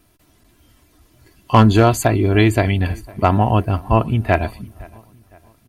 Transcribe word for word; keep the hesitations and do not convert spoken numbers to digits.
آنجا سیارهی زمین است و ما آدمها این طرفیم.